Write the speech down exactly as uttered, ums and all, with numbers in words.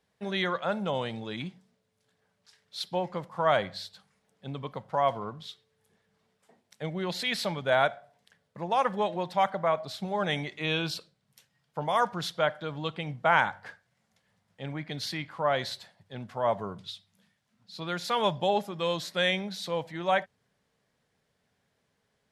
or unknowingly spoke of Christ in the book of Proverbs. And we'll see some of that. But a lot of what we'll talk about this morning is, from our perspective, looking back. And we can see Christ in Proverbs. So there's some of both of those things. So if you like